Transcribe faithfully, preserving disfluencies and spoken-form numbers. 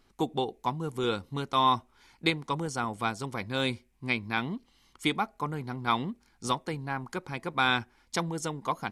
cục bộ có mưa vừa, mưa to, đêm có mưa rào và dông vài nơi, ngày nắng, phía Bắc có nơi nắng nóng, gió Tây Nam cấp hai, cấp ba, trong mưa dông có khả